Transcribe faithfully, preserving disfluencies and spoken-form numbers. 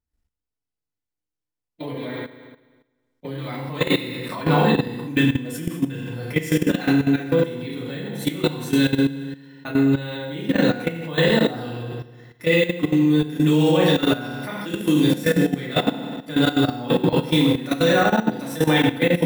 Ôi, đồ ăn ôi, đồ ăn Huế thì khỏi nói rồi, cung đình mà xứ cung đình là cái xứ đó anh anh có tìm hiểu về Huế một xíu là hồi xưa anh anh, ơ, biết á là cái Huế á là cái cung, ơ, kinh đô á, cho nên là khắp tứ phương người ta sẽ buôn về đó. Cho nên là mỗi mỗi khi mà người ta tới đó, người ta sẽ mang một cái